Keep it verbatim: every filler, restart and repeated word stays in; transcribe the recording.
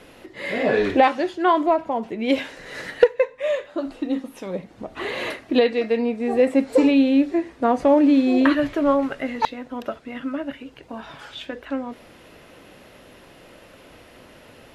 Hey. La dusch non doit compter. On tenir sur bon. Puis là, Jayden il disait ses petits livres dans son lit. Alors tout le monde, euh, je viens d'endormir Madrick. Oh, je fais tellement.